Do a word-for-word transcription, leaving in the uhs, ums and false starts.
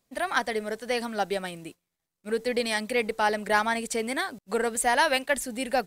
అతడి మృతదేహం లభ్యమైంది. మృతుడిని అంకిరెడ్డిపాలెం గ్రామానికి చెందిన గుర్రబుశాల వెంకట సుదీర్ఘ